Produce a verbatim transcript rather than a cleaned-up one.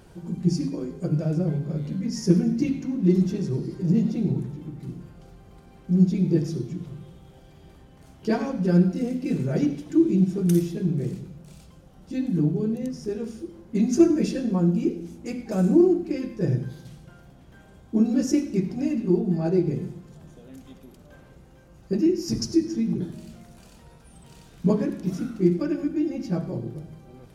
किसी को अंदाज़ा होगा कि भी बहत्तर लिंचेस हो गए, लिंचिंग हो चुकी, लिंचिंग डेथ्स हो चुकी। क्या आप जानते हैं कि राइट टू इंफॉर्मेशन में जिन लोगों ने सिर्फ इंफॉर्मेशन मांगी एक कानून के तहत, उनमें से कितने लोग मारे गए? जी तिरसठ लोग, मगर किसी पेपर में भी नहीं छापा होगा।